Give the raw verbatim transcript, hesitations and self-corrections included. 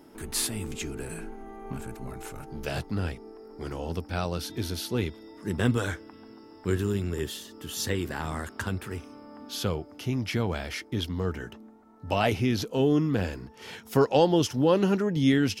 could save Judah if it weren't for... That night, when all the palace is asleep... Remember, we're doing this to save our country. So King Joash is murdered by his own men. For almost one hundred years,